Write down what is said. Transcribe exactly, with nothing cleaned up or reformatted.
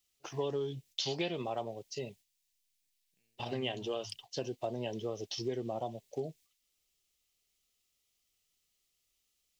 그거를 두 개를 말아먹었지. 반응이 안 좋아서, 독자들 반응이 안 좋아서 두 개를 말아먹고,